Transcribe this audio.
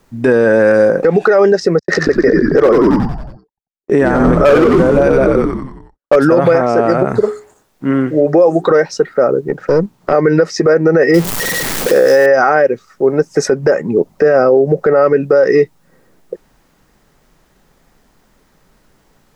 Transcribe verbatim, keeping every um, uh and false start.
ده ممكن اعمل نفسي مسيخ الدجال، ايه رايك؟ ايه يا عم؟ لا لا لا اقول لهم هيحصل ايه بكره وبكره يحصل فعلا يعني، فاهم؟ اعمل نفسي بقى ان انا ايه آه عارف والناس تصدقني وبتاع، وممكن اعمل بقى ايه